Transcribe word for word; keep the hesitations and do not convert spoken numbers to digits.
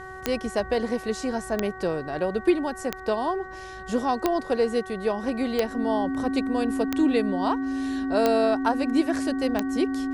qui s'appelle Réfléchir à sa méthode. Alors depuis le mois de septembre, je rencontre les étudiants régulièrement, pratiquement une fois tous les mois, euh, avec diverses thématiques.